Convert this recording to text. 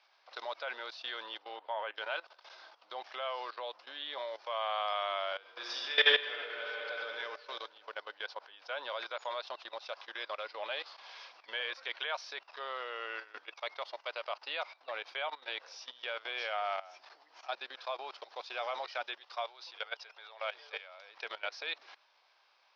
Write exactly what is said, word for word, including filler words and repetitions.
départemental mais aussi au niveau grand régional. Donc là aujourd'hui on va décider de la suite à donner aux choses au niveau de la mobilisation paysanne. Il y aura des informations qui vont circuler dans la journée, mais ce qui est clair c'est que les tracteurs sont prêts à partir dans les fermes, et que s'il y avait un, un début de travaux, parce qu'on considère vraiment que c'est un début de travaux si jamais cette maison là était, était menacée,